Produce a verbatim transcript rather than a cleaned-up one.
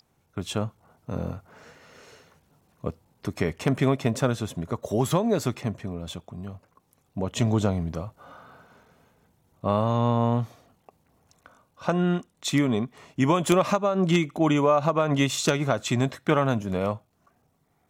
그렇죠? 어, 어떻게 캠핑은 괜찮으셨습니까? 고성에서 캠핑을 하셨군요. 멋진 고장입니다. 아, 한지우님, 이번 주는 하반기 꼬리와 하반기 시작이 같이 있는 특별한 한 주네요.